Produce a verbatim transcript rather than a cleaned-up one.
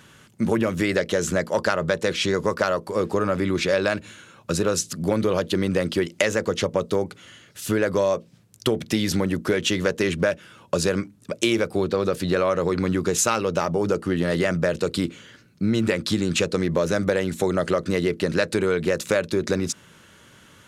hogyan védekeznek, akár a betegségek, akár a koronavírus ellen, azért azt gondolhatja mindenki, hogy ezek a csapatok, főleg a top tíz mondjuk költségvetésbe, azért évek óta odafigyel arra, hogy mondjuk egy szállodába oda küldjön egy embert, aki minden kilincset, amiben az embereink fognak lakni, egyébként letörölget, fertőtlenít.